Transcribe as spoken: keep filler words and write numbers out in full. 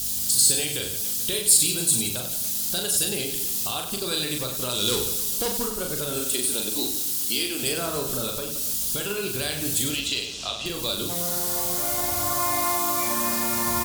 senator Ted Stevens మీద తన senate ఆర్థిక వెల్లడి పత్రాలలో తప్పుడు ప్రకటనలు చేసినందుకు ఏడు నేరారోపణలపై ఫెడరల్ గ్రాండ్ జ్యూరీచే అభియోగాలు